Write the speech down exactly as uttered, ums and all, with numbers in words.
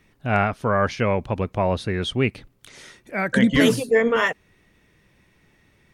uh, for our show, Public Policy This Week. Uh, could Thank you, please, Thank you very much.